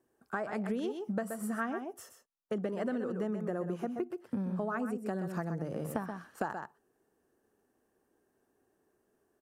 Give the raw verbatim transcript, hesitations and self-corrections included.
I agree بس ساعات البني ادم اللي قدامك ده لو بيحبك هو عايز يتكلم في حاجه مضايقاه. صح. ف